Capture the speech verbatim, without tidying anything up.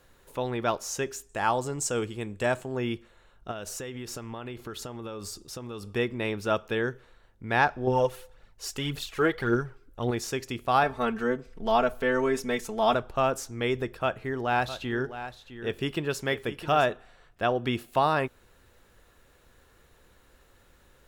for only about six thousand, so he can definitely uh, save you some money for some of those some of those big names up there. Matt Wolff, Steve Stricker, only sixty-five hundred. A lot of fairways, makes a lot of putts. Made the cut here last cut year. Last year. If he can just make if the cut, just... that will be fine.